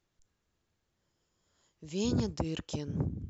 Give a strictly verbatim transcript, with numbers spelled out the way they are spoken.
веня дыркин